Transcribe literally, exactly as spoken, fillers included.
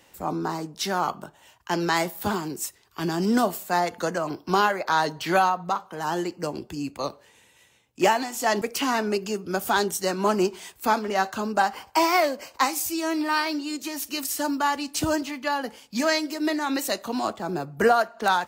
from my job and my fans, and enough fight go down. Mari, I'll draw back and lick down people. You understand? Every time me give my fans their money, family will come back. El, I see online you just give somebody two hundred dollars. You ain't give me no. I say, come out of my blood clot.